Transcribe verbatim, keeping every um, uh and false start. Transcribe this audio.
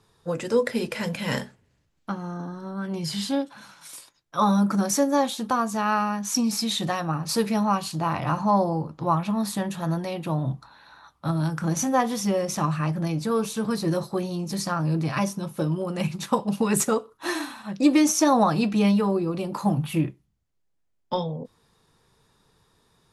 我觉得都可以看看。嗯，你其实，嗯，可能现在是大家信息时代嘛，碎片化时代，然后网上宣传的那种，嗯，可能现在这些小孩可能也就是会觉得婚姻就像有点爱情的坟墓那种，我就一边向往，一边又有点恐惧。哦，